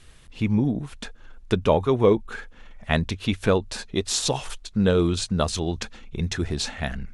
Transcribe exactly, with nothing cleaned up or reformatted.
He moved, the dog awoke, and Dickie felt its soft nose nuzzled into his hand.